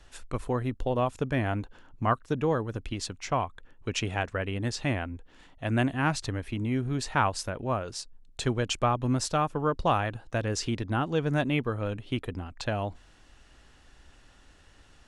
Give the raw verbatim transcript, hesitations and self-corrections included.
before he pulled off the band, marked the door with a piece of chalk, which he had ready in his hand, and then asked him if he knew whose house that was, to which Baba Mustapha replied that as he did not live in that neighborhood, he could not tell.